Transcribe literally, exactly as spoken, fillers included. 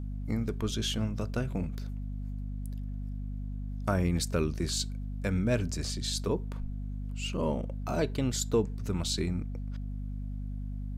in the position that I want. I install this emergency stop so I can stop the machine